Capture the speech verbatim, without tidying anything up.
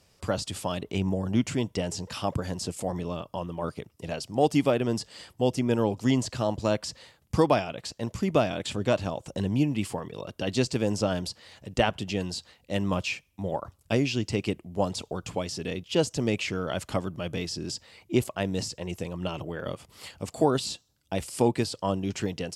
pressed to find a more nutrient-dense and comprehensive formula on the market. It has multivitamins, multi-mineral greens complex, probiotics and prebiotics for gut health, an immunity formula, digestive enzymes, adaptogens, and much more. I usually take it once or twice a day just to make sure I've covered my bases if I missed anything I'm not aware of. Of course, I focus on nutrient density.